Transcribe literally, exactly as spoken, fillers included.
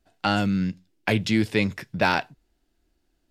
um, I do think that